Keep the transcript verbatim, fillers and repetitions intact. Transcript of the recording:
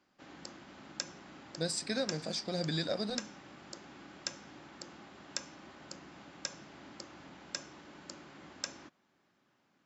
بس كده، ما ينفعش اكلها بالليل ابدا.